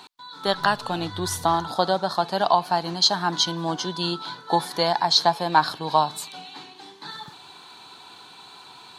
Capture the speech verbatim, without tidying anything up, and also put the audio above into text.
دقت کنید دوستان، خدا به خاطر آفرینش همچین موجودی گفته اشرف مخلوقات.